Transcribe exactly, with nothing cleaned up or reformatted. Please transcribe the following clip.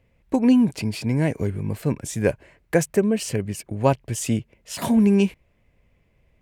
ꯄꯨꯛꯅꯤꯡ ꯆꯤꯡꯁꯤꯟꯅꯤꯡꯉꯥꯏ ꯑꯣꯏꯕ ꯃꯐꯝ ꯑꯁꯤꯗ ꯀꯁꯇꯃꯔ ꯁꯔꯚꯤꯁ ꯋꯥꯠꯄꯁꯤ ꯁꯥꯎꯅꯤꯡꯉꯤ꯫